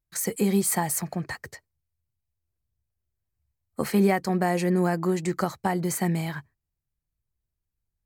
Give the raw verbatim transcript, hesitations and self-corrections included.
se hérissa à son contact. Ophélia tomba à genoux à gauche du corps pâle de sa mère.